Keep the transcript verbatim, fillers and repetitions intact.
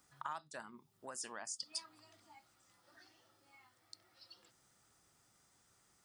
Abdam was arrested.